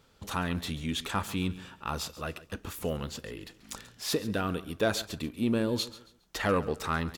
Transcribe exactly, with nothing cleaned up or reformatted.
time to use caffeine as like a performance aid. Sitting down at your desk to do emails, terrible time